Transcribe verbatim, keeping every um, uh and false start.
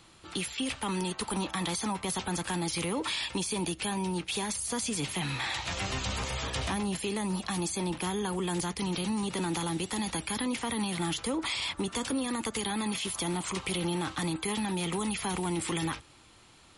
Ifiry tamin'ny tokony andraisana ho mpiasa-panjakana azy ireo ny syndicat-ny mpiasa six F M. Any ivelany any Senegal olon-jato indray ny nidina an-dalambe tany Dakar ny farany herinandro teo mitaky ny anatanterahana ny fifidianana filoham-pirenena any an-toerana mialoha ny faharoan'ny volana